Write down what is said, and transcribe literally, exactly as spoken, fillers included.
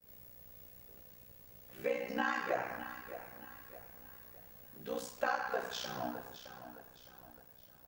веднага, достатъчно.